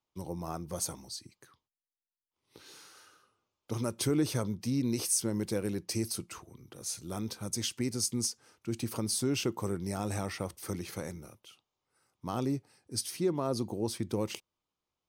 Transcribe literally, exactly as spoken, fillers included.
Roman Wassermusik. Doch natürlich haben die nichts mehr mit der Realität zu tun. Das Land hat sich spätestens durch die französische Kolonialherrschaft völlig verändert. Mali ist viermal so groß wie Deutschland.